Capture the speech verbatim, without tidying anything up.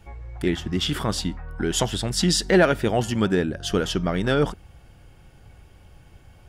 Et il se déchiffre ainsi. Le cent soixante-six est la référence du modèle, soit la Submariner,